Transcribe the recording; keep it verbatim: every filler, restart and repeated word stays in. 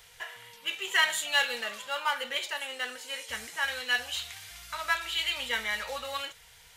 Ve bir tane sünger göndermiş. Normalde beş tane göndermesi gereken bir tane göndermiş. Ama ben bir şey demeyeceğim yani. O da onun